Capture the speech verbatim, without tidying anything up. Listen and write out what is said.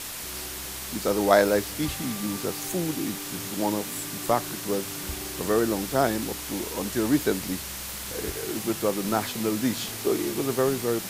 It's a wildlife species used as food. It's one of, in fact, it was for a very long time, up to, until recently, uh, it was a national dish. So it was a very, very